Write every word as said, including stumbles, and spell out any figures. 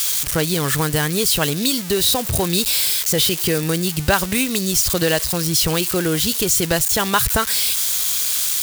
employés en juin dernier sur les mille deux cents promis. Sachez que Monique Barbu, ministre de la Transition écologique, et Sébastien Martin,